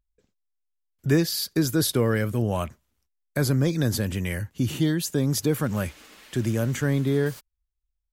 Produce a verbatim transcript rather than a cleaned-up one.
This is the story of the one. As a maintenance engineer, he hears things differently. To the untrained ear,